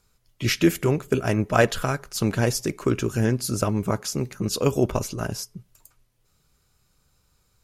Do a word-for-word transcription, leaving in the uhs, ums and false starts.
Die Stiftung will einen Beitrag zum geistig-kulturellen Zusammenwachsen ganz Europas leisten.